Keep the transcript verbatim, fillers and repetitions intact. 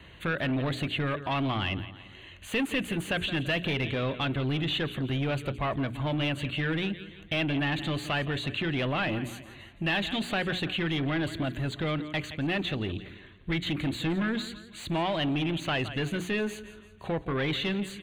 and more secure online. Since its inception a decade ago, under leadership from the U S Department of Homeland Security and the National Cybersecurity Alliance, National Cybersecurity Awareness Month has grown exponentially, reaching consumers, small and medium-sized businesses, corporations,